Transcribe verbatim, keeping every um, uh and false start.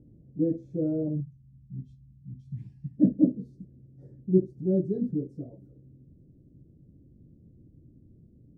which um, which, which threads into itself.